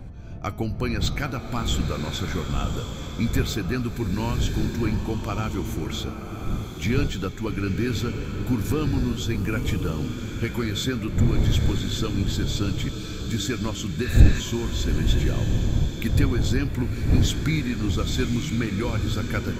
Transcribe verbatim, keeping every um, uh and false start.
Acompanhas cada passo da nossa jornada, intercedendo por nós com tua incomparável força. Diante da tua grandeza, curvamo-nos em gratidão, reconhecendo tua disposição incessante de ser nosso defensor celestial. Que teu exemplo inspire-nos a sermos melhores a cada